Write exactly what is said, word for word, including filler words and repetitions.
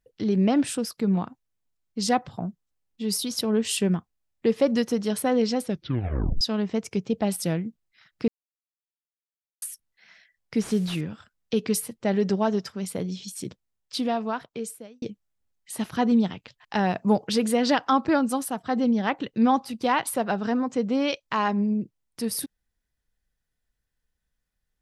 les mêmes choses que moi. J'apprends. Je suis sur le chemin. Le fait de te dire ça, déjà, ça te sur le fait que t'es pas seul, que, que c'est dur et que tu as le droit de trouver ça difficile. Tu vas voir, essaye, ça fera des miracles. Euh, bon, j'exagère un peu en disant ça fera des miracles, mais en tout cas, ça va vraiment t'aider à te soutenir.